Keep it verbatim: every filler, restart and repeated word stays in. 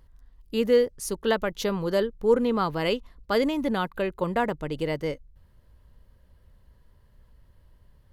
இது சுக்ல பட்சம் முதல் பூர்ணிமா வரை பதினைந்து நாட்கள் கொண்டாடப்படுகிறது.